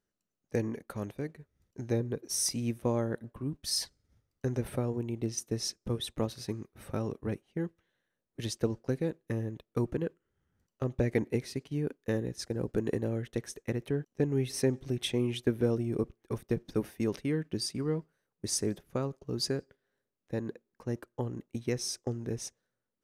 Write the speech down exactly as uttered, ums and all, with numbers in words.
then config, then cvar groups, and the file we need is this post-processing file right here. We just double click it and open it. Unpack and execute, and it's going to open in our text editor. Then we simply change the value of, of depth of field here to zero. We save the file, close it, then click on yes on this